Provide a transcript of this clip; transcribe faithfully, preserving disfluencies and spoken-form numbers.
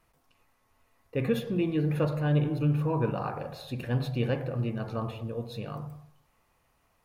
Der Küstenlinie sind fast keine Inseln vorgelagert, sie grenzt direkt an den Atlantischen Ozean.